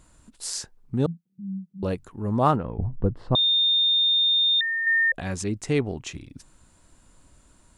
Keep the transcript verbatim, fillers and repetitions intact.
milk like Romano, but soft as a table cheese.